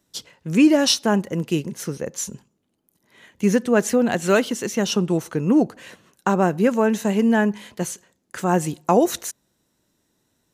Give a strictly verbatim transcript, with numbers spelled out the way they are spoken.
Widerstand entgegenzusetzen. Die Situation als solches ist ja schon doof genug, aber wir wollen verhindern, dass quasi auf